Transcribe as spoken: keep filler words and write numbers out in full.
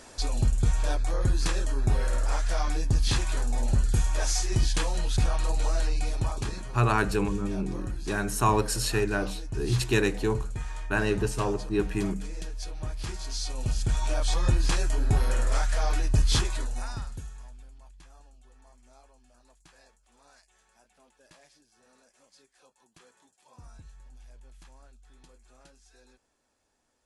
Got birds everywhere, I call it the chicken room. Got six rooms, count no money in my living. Para harcamanın, yani sağlıksız şeyler hiç gerek yok. Ben evde sağlıklı yapayım.